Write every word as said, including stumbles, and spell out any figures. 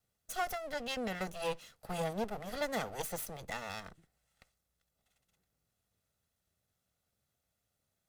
서정적인 멜로디에 고향의 봄이 흘러나오고 있었습니다.